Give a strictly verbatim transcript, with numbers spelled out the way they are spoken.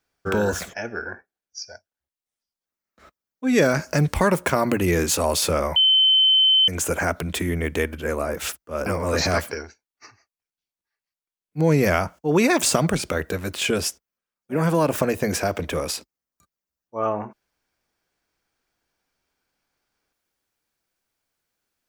both ever. So. Well, yeah, and part of comedy is also things that happen to you in your day-to-day life, but no, don't really perspective. Have. Well, yeah. Well, we have some perspective. It's just we don't have a lot of funny things happen to us. Well,